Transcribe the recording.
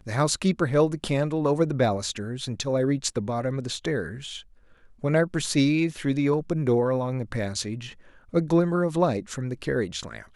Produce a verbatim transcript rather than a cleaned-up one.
The housekeeper held the candle over the balusters until I reached the bottom of the stairs, when I perceived through the open door along the passage a glimmer of light from the carriage lamp.